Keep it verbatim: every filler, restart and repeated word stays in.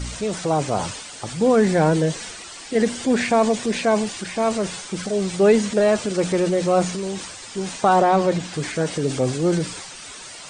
E eu falava, ah, acabou já, né? Ele puxava, puxava, puxava, puxou uns dois metros daquele negócio, não, não parava de puxar aquele bagulho.